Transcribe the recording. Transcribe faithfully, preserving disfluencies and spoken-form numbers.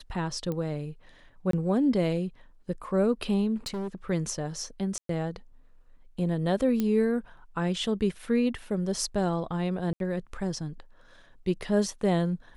passed away, when one day the crow came to the princess and said, "In another year I shall be freed from the spell I am under at present, because then